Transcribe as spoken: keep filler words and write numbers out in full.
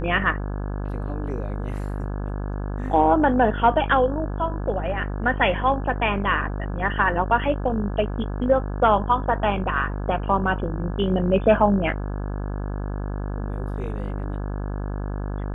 เนี้ยค่ะถึงห้องเหลืออย่างเงี้ยเออมันเหมือนเขาไปเอารูปห้องสวยอ่ะมาใส่ห้องสแตนดาร์ดแบบนี้ค่ะแล้วก็ให้คนไปคลิกเลือกจองห้องสแตนดาร์ดแต่พอมาถึงจริงๆมันไม่ใช่ห้องเนี้ย